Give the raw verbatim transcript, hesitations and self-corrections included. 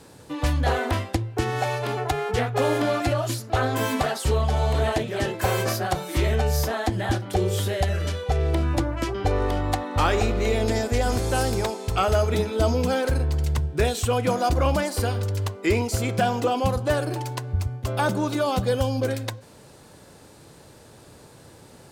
Al abrir la mujer, desoyó la promesa, incitando a morder, acudió aquel hombre